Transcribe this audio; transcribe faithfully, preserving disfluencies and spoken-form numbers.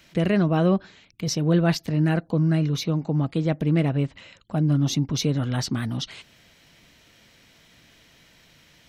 de renovado que se vuelva a estrenar con una ilusión como aquella primera vez cuando nos impusieron las manos.